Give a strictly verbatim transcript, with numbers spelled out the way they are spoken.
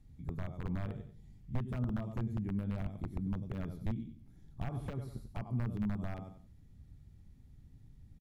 इकता फरमाए। ये चंद बातें थी जो मैंने आपकी खिदमत में अर्ज की। हर शख्स अपना जिम्मेदार